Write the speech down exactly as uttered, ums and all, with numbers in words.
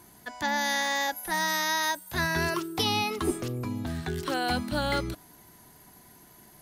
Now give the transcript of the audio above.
Pa-pa-pumpkins. Pa-pa